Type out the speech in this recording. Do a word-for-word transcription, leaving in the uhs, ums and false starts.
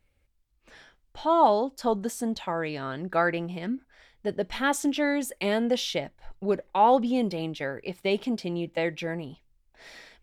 Paul told the centurion guarding him that the passengers and the ship would all be in danger if they continued their journey.